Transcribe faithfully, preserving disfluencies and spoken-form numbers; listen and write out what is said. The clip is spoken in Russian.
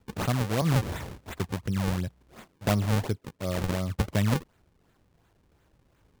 Самое главное, чтобы вы понимали, банк будет э, ткани